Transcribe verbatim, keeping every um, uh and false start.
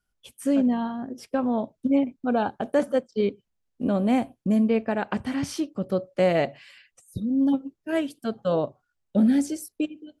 きついな。しかもね、ほら、私たちのね、年齢から新しいことって、そんな若い人と同じスピード